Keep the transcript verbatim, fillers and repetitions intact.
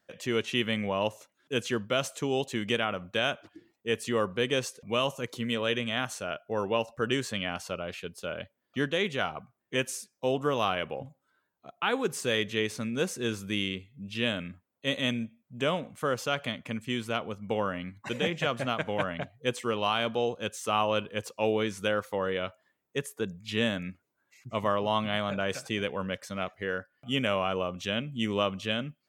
to achieving wealth. It's your best tool to get out of debt. It's your biggest wealth accumulating asset, or wealth producing asset, I should say. Your day job. It's old reliable. I would say, Jason, this is the gin. And don't for a second confuse that with boring. The day job's not boring. It's reliable. It's solid. It's always there for you. It's the gin of our Long Island iced tea that we're mixing up here. You know I love gin. You love gin.